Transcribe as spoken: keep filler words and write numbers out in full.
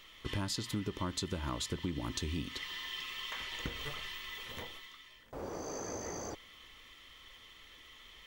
It passes through the parts of the house that we want to heat.